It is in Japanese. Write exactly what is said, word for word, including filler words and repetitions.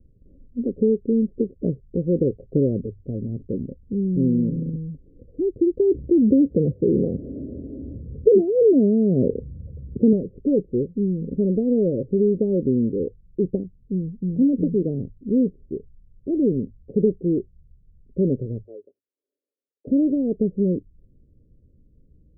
なんか経験してきた人ほど心はできたいなと思う。うん。うん、その切り替えってどうしてます今？でも今は、そのスポーツ、うん、そのバレー、フリーダイビング、歌、うんうん、その時が唯一、ある意味孤独との戦いだ。これが私の